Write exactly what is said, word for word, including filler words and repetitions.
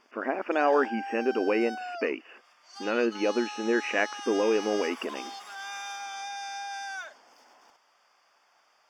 For half an hour, he sent it away into space, none of the others in their shacks below him awakening.